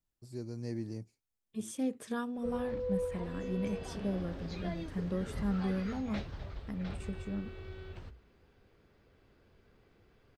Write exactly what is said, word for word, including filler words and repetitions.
Ya da ne bileyim. Bir şey travmalar mesela yine etkili olabilir. Evet hani doğuştan diyorum ama hani bir çocuğun